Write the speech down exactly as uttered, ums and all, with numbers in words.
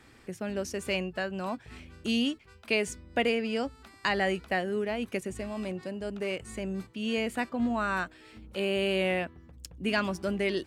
que son los sesentas, ¿no? Y que es previo a la dictadura y que es ese momento en donde se empieza como a, eh, digamos, donde el,